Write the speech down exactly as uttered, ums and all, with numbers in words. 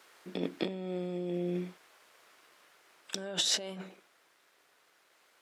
Mm, no lo sé.